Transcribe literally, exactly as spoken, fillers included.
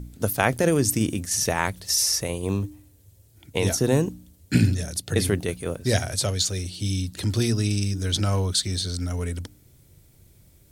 the fact that it was the exact same incident yeah, yeah it's pretty, is ridiculous. Yeah, it's obviously he completely, there's no excuses, nobody to